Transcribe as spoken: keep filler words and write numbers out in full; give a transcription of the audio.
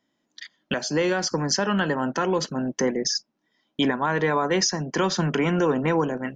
las legas comenzaron a levantar los manteles, y la Madre Abadesa entró sonriendo benévolamente.